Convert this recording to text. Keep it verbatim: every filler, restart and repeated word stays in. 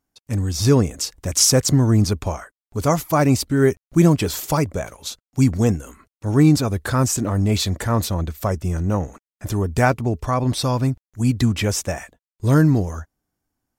and resilience that sets Marines apart. With our fighting spirit, we don't just fight battles, we win them. Marines are the constant our nation counts on to fight the unknown. And through adaptable problem solving, we do just that. Learn more